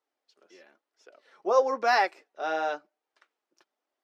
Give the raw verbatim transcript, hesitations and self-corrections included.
Yeah. So. Well, we're back. Uh,